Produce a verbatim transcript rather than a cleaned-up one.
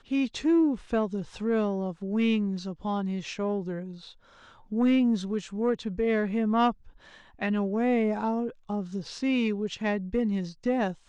He too felt the thrill of wings upon his shoulders, wings which were to bear him up and away out of the sea which had been his death.